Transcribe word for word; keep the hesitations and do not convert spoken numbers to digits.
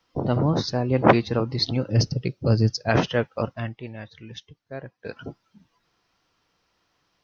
The most salient feature of this new aesthetic was its abstract or anti-naturalistic character.